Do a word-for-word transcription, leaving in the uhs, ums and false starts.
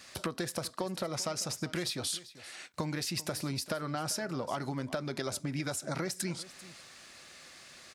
protestas contra las alzas de precios. Congresistas lo instaron a hacerlo, argumentando que las medidas restringidas